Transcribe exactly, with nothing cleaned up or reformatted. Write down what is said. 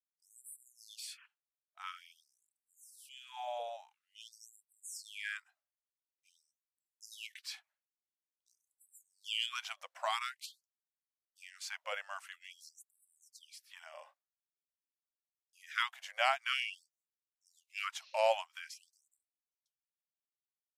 Usage of the product. You know, say Buddy Murphy wings, you know, how could you not know? You watch all of this.